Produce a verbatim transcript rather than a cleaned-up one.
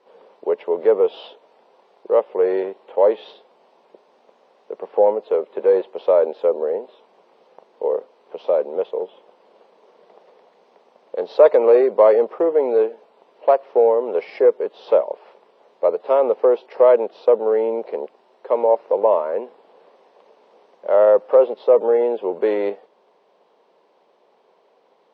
which will give us roughly twice the performance of today's Poseidon submarines, or Poseidon missiles. And secondly, by improving the platform, the ship itself. By the time the first Trident submarine can come off the line, our present submarines will be